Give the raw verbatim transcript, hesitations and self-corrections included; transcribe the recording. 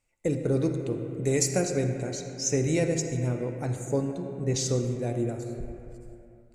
El producto de estas ventas sería destinado al Fondo de Solidaridad.